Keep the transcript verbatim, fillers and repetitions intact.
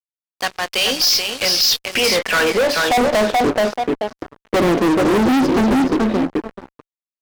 Tanmateix, els piretroides són